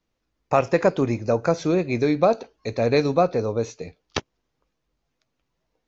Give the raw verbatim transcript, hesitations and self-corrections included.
Partekaturik daukazue gidoi bat eta eredu bat edo beste.